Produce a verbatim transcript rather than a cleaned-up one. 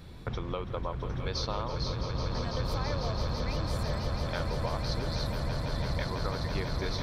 To load them up with missiles, ammo boxes, and we're going to give this